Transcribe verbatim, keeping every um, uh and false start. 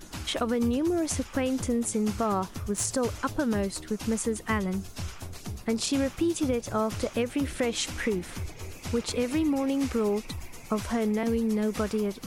of a numerous acquaintance in Bath was still uppermost with Missus Allen, and she repeated it after every fresh proof, which every morning brought, of her knowing nobody at